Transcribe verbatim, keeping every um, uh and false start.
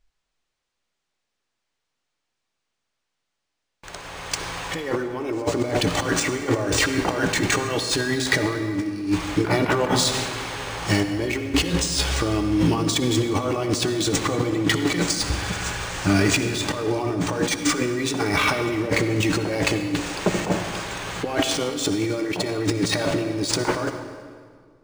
Hey everyone, and welcome back to part three of our three-part tutorial series covering the mandrels and measuring kits from Monsoon's new Hardline series of probating toolkits. Uh, if you missed part one or part two for any reason, I highly recommend you go back and watch those so that you understand everything that's happening in this third part.